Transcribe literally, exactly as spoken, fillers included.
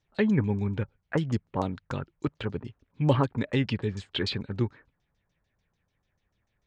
ꯑꯩꯅ ꯃꯉꯣꯟꯗ ꯑꯩꯒꯤ ꯄꯥꯟ ꯀꯥꯔꯗ ꯎꯠꯇ꯭ꯔꯕꯗꯤ ꯃꯍꯥꯛꯅ ꯑꯩꯒꯤ ꯔꯦꯖꯤꯁꯇ꯭ꯔꯦꯁꯟ ꯑꯗꯨ